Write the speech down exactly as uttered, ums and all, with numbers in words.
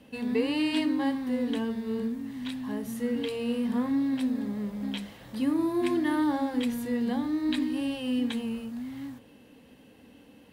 बेमतलब हंस ले हम, क्यों ना इस लम्हे